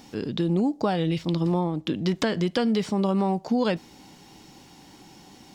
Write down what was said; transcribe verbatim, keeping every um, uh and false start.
de nous, quoi, l'effondrement, de, des, des tonnes d'effondrements en cours. Et